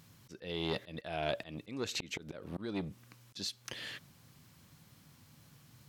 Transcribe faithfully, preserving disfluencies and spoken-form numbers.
a an, uh, an English teacher that really just